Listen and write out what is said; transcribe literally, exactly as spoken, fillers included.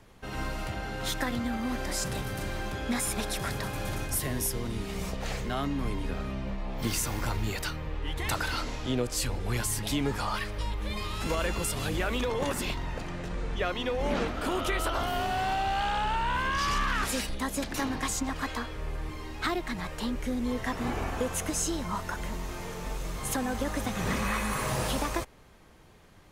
光の王としてなすべきこと。戦争に何の意味がある？理想が見えた。だから命を燃やす義務がある。我こそは闇の王子、闇の王の後継者だ。ずっとずっと昔のこと、遥かな天空に浮かぶ美しい王国、その玉座で丸まる気高